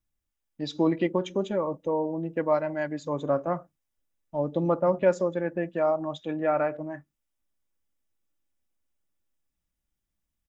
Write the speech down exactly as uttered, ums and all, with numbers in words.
School की कुछ कुछ, तो उन्हीं के बारे में अभी सोच रहा था। और तुम बताओ क्या सोच रहे थे, क्या नॉस्टैल्जिया आ रहा है तुम्हें?